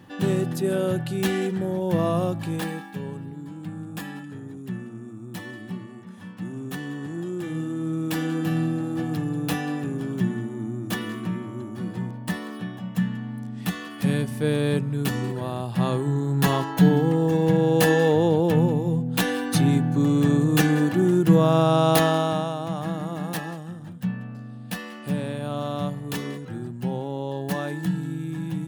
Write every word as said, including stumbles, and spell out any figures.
Netiaki moa ke tonu He whenua haumako Tipururua He ahuru mo wai